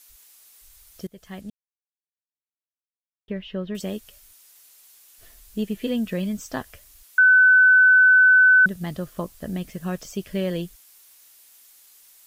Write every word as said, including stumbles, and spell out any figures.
Did the tightening make your shoulders ache? Leave you feeling drained and stuck? Of mental fog that makes it hard to see clearly?